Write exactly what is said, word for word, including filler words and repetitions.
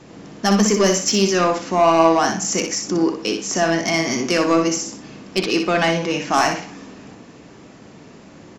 Number sequence T zero four one six two eight seven N and date of birth is eighth April nineteen twenty-five.